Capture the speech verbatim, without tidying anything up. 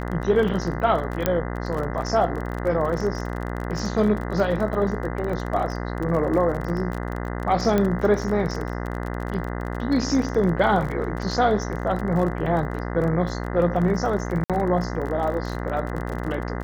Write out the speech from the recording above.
y quiere el resultado, quiere sobrepasarlo, pero a veces esos son, o sea, es a través de pequeños pasos que uno lo logra. Entonces pasan tres meses y tú hiciste un cambio y tú sabes que estás mejor que antes, pero, no, pero también sabes que no lo has logrado superar por completo.